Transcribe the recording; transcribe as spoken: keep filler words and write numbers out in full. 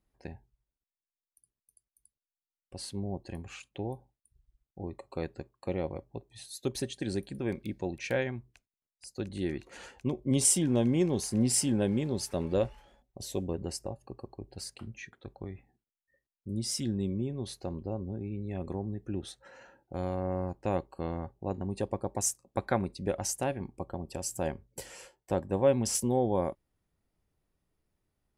Посмотрим, что... Ой, какая-то корявая подпись. сто пятьдесят четыре закидываем и получаем сто девять. Ну, не сильно минус, не сильно минус там, да. Особая доставка, какой-то скинчик такой. Не сильный минус там, да, но и не огромный плюс. А, так, а, ладно, мы тебя пока, пос... пока мы тебя оставим, пока мы тебя оставим. Так, давай мы снова...